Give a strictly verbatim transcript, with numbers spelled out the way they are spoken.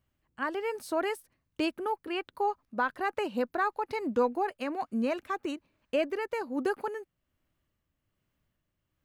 ᱟᱞᱮᱨᱮᱱ ᱥᱚᱨᱮᱥ ᱴᱮᱠᱱᱳᱠᱨᱮᱴ ᱠᱚ ᱵᱟᱠᱷᱨᱟᱛᱮ ᱦᱮᱯᱨᱟᱣ ᱠᱚ ᱴᱷᱮᱱ ᱰᱚᱜᱚᱨ ᱮᱢᱚᱜ ᱧᱮᱞ ᱠᱷᱟᱹᱛᱤᱨ ᱮᱫᱽᱨᱮᱛᱮ ᱦᱩᱫᱟᱹ ᱠᱷᱚᱱᱤᱧ